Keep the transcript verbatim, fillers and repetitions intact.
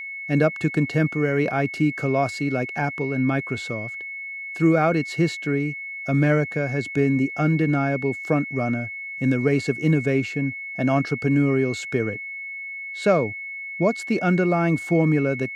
and up to contemporary I T colossi like Apple and Microsoft, throughout its history, America has been the undeniable frontrunner in the race of innovation and entrepreneurial spirit. So, what's the underlying formula that